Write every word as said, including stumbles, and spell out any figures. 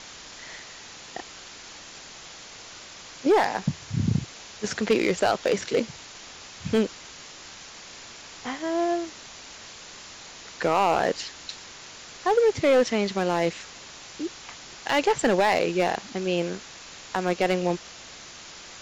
Yeah. Just compete with yourself, basically. um, God. Has the material changed my life? I guess in a way, yeah. I mean, am I getting one